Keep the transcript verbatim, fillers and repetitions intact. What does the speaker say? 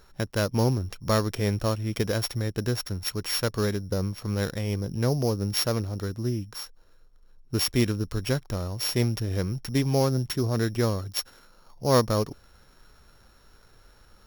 At that moment Barbicane thought he could estimate the distance which separated them from their aim at no more than seven hundred leagues. The speed of the projectile seemed to him to be more than two hundred yards, or about